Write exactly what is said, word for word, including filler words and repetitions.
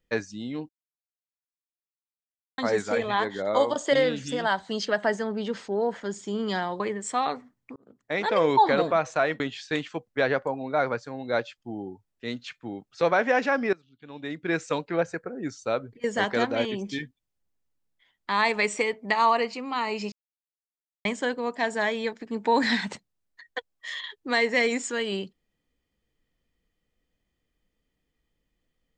pezinho. sei Paisagem lá, ou legal. você, sei Uhum. lá, finge que vai fazer um vídeo fofo, assim, alguma coisa só É, nada então, eu quero incomum. passar e pra gente se a gente for viajar pra algum lugar, vai ser um lugar, tipo, que a gente, tipo, só vai viajar mesmo, que não dê a impressão que vai ser pra isso, sabe. Eu quero dar Exatamente. esse Ai, vai ser da hora demais, gente. Nem sou eu que vou casar e eu fico empolgada. Mas é isso aí.